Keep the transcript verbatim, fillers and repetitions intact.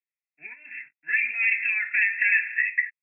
Wolf, ring lights are fantastic.